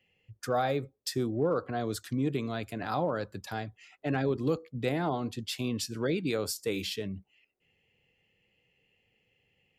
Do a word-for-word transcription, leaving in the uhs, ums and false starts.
drive to work, and I was commuting like an hour at the time, and I would look down to change the radio station.